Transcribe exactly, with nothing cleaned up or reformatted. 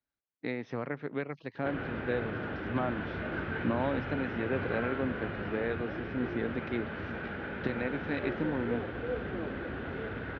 eh, se va a refe- ver reflejada en tus dedos, en tus manos, ¿no? Esta necesidad de traer algo entre tus dedos, esta necesidad de que tener ese, ese movimiento.